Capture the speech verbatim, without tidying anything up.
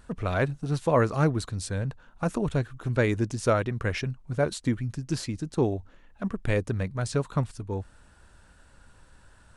replied that as far as I was concerned, I thought I could convey the desired impression without stooping to deceit at all, and prepared to make myself comfortable.